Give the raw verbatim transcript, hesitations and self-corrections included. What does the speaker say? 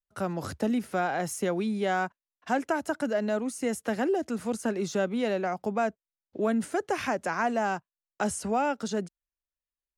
مختلفة آسيوية. هل تعتقد أن روسيا استغلت الفرصة الإيجابية للعقوبات وانفتحت على أسواق جديدة